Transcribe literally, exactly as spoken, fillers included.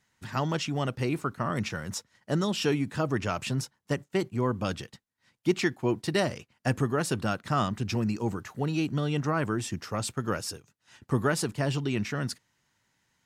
how much you want to pay for car insurance, and they'll show you coverage options that fit your budget. Get your quote today at Progressive dot com to join the over twenty-eight million drivers who trust Progressive. Progressive Casualty Insurance